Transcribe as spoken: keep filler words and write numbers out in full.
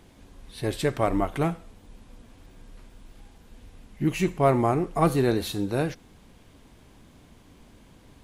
serçe parmakla yüksük parmağın az ilerisinde